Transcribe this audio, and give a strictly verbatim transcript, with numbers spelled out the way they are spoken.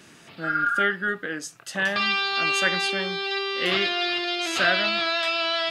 And then the third group is ten on the second string, eight, seven,